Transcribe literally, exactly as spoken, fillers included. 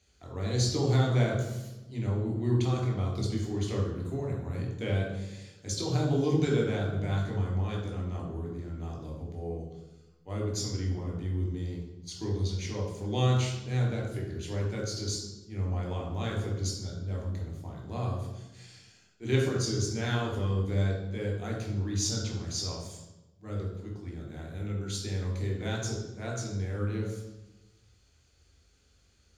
All right. I still have that, you know, we we were talking about this before we started recording, right? That I still have a little bit of that in the back of my mind that I'm not worthy, I'm not lovable. Why would somebody want to be with me? Squirrel doesn't show up for lunch. Yeah, that figures, right? That's just, you know, my lot in life. I'm just ne- never going to find love. The difference is now, though, that that I can recenter myself rather quickly on that and understand. Okay, that's a that's a narrative